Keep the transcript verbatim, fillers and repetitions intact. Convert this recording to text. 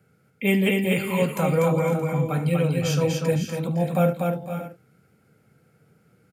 L L J Brower, compañero de Schouten, tomó parte